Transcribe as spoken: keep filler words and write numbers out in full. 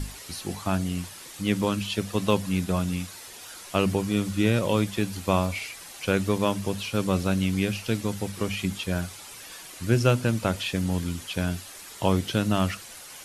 wysłuchani, nie bądźcie podobni do nich, albowiem wie Ojciec wasz, czego wam potrzeba, zanim jeszcze go poprosicie. Wy zatem tak się módlcie: Ojcze nasz,